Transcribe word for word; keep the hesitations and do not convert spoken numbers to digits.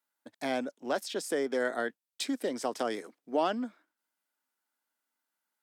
And let's just say there are two things I'll tell you. One,